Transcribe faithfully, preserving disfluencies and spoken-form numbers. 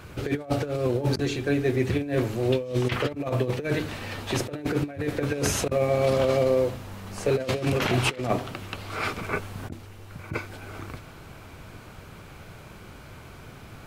perioadă optzeci și trei de vitrine, lucrăm la dotări și sperăm cât mai repede să, să le avem funcțional.